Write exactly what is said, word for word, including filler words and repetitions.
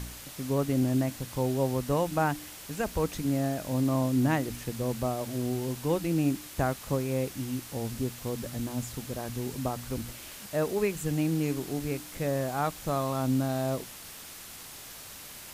godine nekako u ovo doba započinje ono najljepše doba u godini, tako je i ovdje kod nas u gradu Bakru. Uvijek zanimljiv, uvijek aktualan,